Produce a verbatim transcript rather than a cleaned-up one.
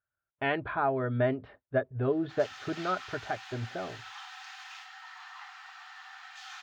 and power meant that those that could not protect themselves